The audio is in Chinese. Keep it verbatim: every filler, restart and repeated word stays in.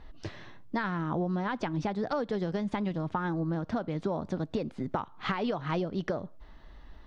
那我们要讲一下，就是二九九跟三九九的方案，我们有特别做这个电子报，还有还有一个